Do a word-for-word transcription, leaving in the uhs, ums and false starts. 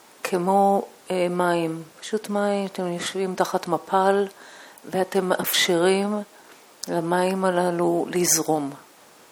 כמו אה, מים, פשוט מים, אתם יושבים תחת מפל ואתם מאפשרים למים הללו לזרום.